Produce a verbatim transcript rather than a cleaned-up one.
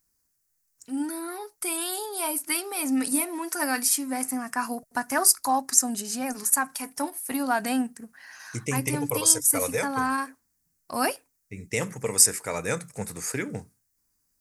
Não tem, é isso daí mesmo. E é muito legal eles tivessem lá com a roupa. Até os copos são de gelo, sabe? Que é tão frio lá dentro. E tem Aí tem tempo um pra você tempo, ficar você lá fica dentro? lá. Oi? Tem tempo pra você ficar lá dentro por conta do frio?